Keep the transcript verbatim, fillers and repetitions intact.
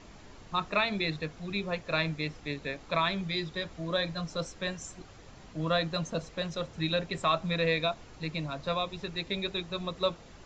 हाँ crime based है पूरी भाई, क्राइम बेस्ड बेस्ड है, क्राइम बेस्ड है पूरा, एकदम सस्पेंस, पूरा एकदम सस्पेंस और थ्रिलर के साथ में रहेगा। लेकिन हाँ जब आप इसे देखेंगे तो एकदम मतलब